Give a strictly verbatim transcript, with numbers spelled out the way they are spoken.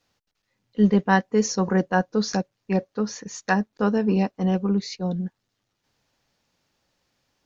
El debate sobre datos abiertos está todavía en evolución.